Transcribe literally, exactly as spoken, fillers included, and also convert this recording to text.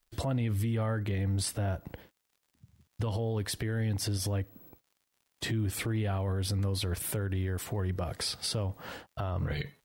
plenty of V R games that the whole experience is like two, three hours, and those are thirty or forty bucks. So, um, right.